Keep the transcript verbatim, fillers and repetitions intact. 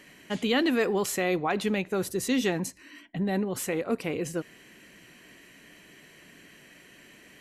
At the end of it, we'll say, why'd you make those decisions? And then we'll say, okay, is the